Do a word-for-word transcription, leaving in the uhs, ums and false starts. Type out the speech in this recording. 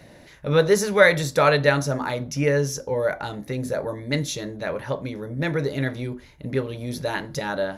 But this is where I just jotted down some ideas or um, things that were mentioned that would help me remember the interview and be able to use that data